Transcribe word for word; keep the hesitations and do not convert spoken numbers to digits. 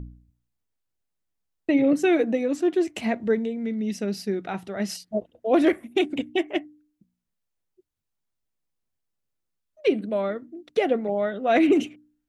They also they also just kept bringing me miso soup after I stopped ordering it. Needs more. Get her more. Like